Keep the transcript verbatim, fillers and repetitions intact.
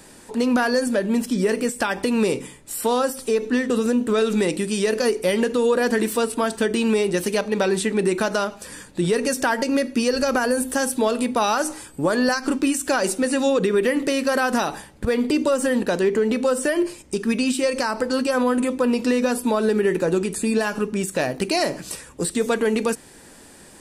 Opening balance that means कि year के starting में फर्स्ट अप्रैल दो हज़ार बारह में, क्योंकि ईयर का एंड तो हो रहा है थर्टी फर्स्ट मार्च थर्टीन में, जैसे कि आपने बैलेंस शीट में देखा था। तो ईयर के स्टार्टिंग में पीएल का बैलेंस था स्मॉल के पास वन लाख रुपीस का, इसमें से वो डिविडेंड पे करा था ट्वेंटी परसेंट का, तो ये twenty percent equity share capital के अमाउंट के ऊपर निकलेगा स्मॉल लिमिटेड का, जो कि थ्री लाख रुपीस का है, ठीक है, उसके ऊपर ट्वेंटी परसेंट